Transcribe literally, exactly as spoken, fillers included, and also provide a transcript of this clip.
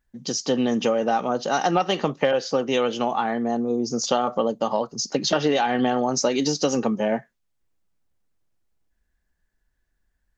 just didn't enjoy that much. And nothing compares to like the original Iron Man movies and stuff, or like the Hulk, like especially the Iron Man ones. Like it just doesn't compare.